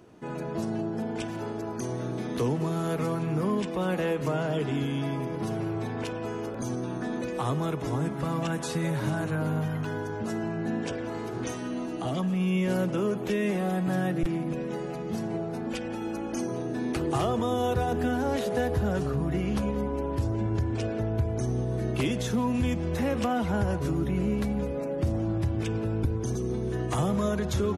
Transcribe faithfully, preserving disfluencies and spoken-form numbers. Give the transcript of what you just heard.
তোমার অন্য পাড়ায় বাড়ি, আমার ভয় পাওয়া চেহারা, আমি আদতে আনারি, আমার আকাশ দেখা ঘুড়ি, কিছু মিথ্যে বাহাদুরি, আমার চোখ